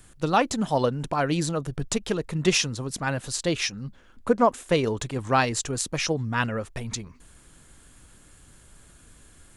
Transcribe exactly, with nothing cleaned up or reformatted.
The light in Holland, by reason of the particular conditions of its manifestation, could not fail to give rise to a special manner of painting.